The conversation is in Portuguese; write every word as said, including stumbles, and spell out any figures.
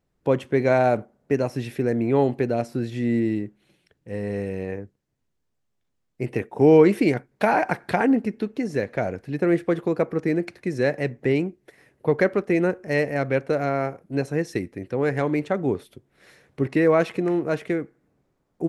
Pode pegar pedaços de filé mignon, pedaços de eh, entrecô, enfim, a, ca- a carne que tu quiser, cara. Tu literalmente pode colocar a proteína que tu quiser, é bem. Qualquer proteína é, é aberta a- nessa receita. Então é realmente a gosto. Porque eu acho que não. Acho que